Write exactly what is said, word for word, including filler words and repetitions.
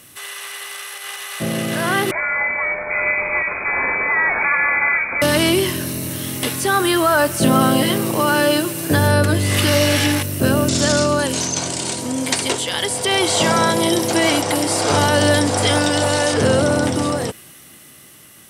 Tell me what's wrong and why you never said you felt that way. Guess you're trying to stay strong and fake a smile until I look away.